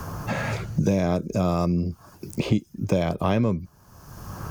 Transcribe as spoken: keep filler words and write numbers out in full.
that um, he that I'm a